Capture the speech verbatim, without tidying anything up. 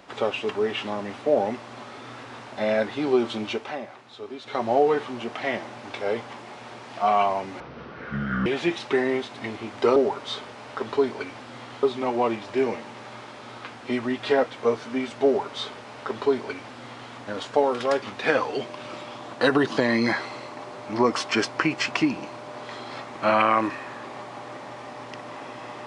Katush Liberation Army for him, and he lives in Japan. So these come all the way from Japan, okay? Um, he's experienced and he does boards completely. Doesn't know what he's doing. He recapped both of these boards completely. And as far as I can tell, everything looks just peachy key. Um,